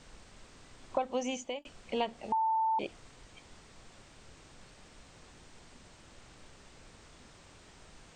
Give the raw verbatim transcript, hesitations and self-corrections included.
¿Cuál pusiste? La-